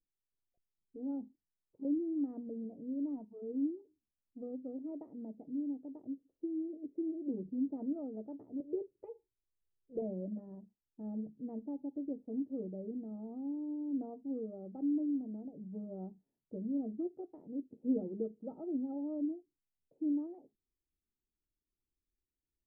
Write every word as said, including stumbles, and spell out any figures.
Đúng rồi. Thế nhưng mà mình lại nghĩ là với với với hai bạn mà chẳng như là các bạn suy nghĩ suy nghĩ đủ chín chắn rồi và các bạn ấy biết cách để mà à, làm sao cho cái việc sống thử đấy nó nó vừa văn minh mà nó lại vừa kiểu như là giúp các bạn ấy hiểu được rõ về nhau hơn ấy, thì nó lại